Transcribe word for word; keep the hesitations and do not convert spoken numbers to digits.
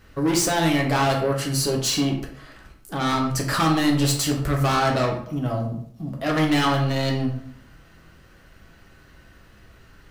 re-signing a guy like Orchard's so cheap um, to come in just to provide a, you know, every now and then